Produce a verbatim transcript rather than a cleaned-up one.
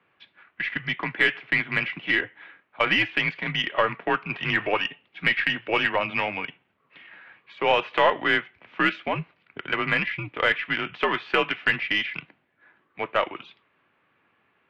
which could be compared to things we mentioned here, how these things can be are important in your body to make sure your body runs normally. So I'll start with the first one that was mentioned, or actually we'll start with cell differentiation, what that was.